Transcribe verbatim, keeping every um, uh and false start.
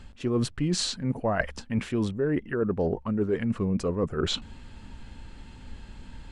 He loves peace and quiet, and feels very irritable under the influence of others.